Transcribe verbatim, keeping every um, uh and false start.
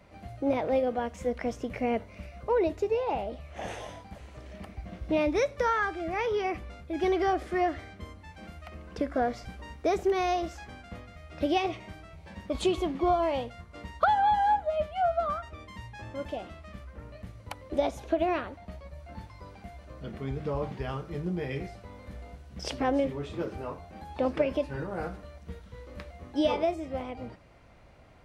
And that Lego box of the Krusty Krab. Own it today. And this dog right here is gonna go through, too close, this maze to get the Trees of Glory. Okay, let's put her on. I'm putting the dog down in the maze. She probably see what she does now. Don't break it. Turn around. Yeah, oh. This is what happened.